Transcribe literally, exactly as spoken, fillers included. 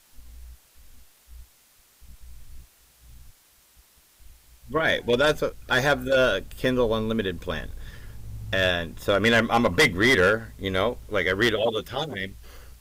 Right. Well, that's a, I have the Kindle Unlimited plan, and so I mean I'm I'm a big reader. You know, like I read all the time.